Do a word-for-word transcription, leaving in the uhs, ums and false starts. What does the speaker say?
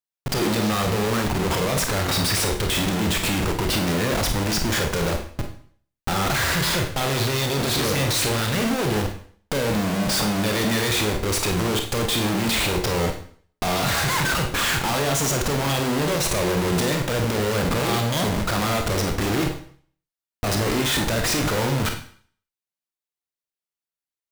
to idem na dovolenku do Chorvátska, ako som si chcel točiť ľubičky, kokotiny, ne? Aspoň vyskúšať teda. A, ale že je to vlastne slané vodu? To som nevie, neriešil, proste budeš točiť ľubičky o toho. Ale ja som sa k tomu ani nedostal, lebo deň pred dovolenkou u kamaráta sme pili a sme išli taxíkom